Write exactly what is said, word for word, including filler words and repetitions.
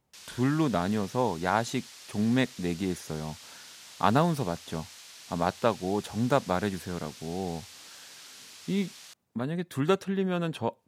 둘로 나뉘어서 야식 종맥 내기 했어요. 아나운서 맞죠? 아, 맞다고 정답 말해주세요라고. 이 만약에 둘 다 틀리면은 저